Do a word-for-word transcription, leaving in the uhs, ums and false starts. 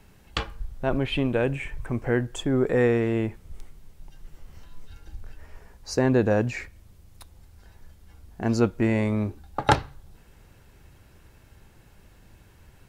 that machined edge compared to a sanded edge ends up being